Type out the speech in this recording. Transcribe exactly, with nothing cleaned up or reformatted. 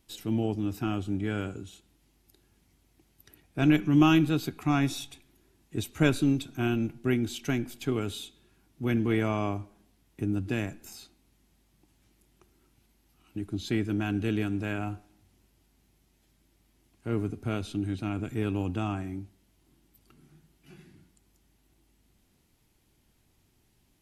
for more than a thousand years. And it reminds us that Christ is present and brings strength to us when we are in the depths. You can see the mandilion there over the person who's either ill or dying.